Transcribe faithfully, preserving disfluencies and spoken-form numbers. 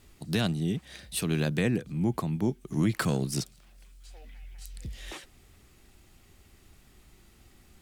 dernier sur le label Mocambo Records.